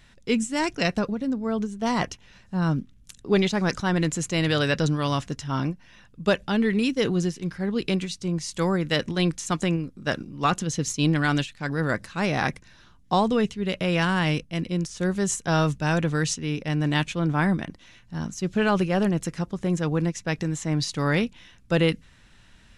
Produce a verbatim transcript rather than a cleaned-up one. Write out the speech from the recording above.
Exactly. I thought, what in the world is that? Um, when you're talking about climate and sustainability, that doesn't roll off the tongue. But underneath it was this incredibly interesting story that linked something that lots of us have seen around the Chicago River, a kayak, all the way through to A I and in service of biodiversity and the natural environment. Uh, so you put it all together, and it's a couple things I wouldn't expect in the same story, but it